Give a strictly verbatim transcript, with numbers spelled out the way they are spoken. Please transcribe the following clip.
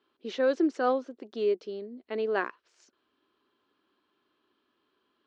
He shows himself at the guillotine, and he laughs.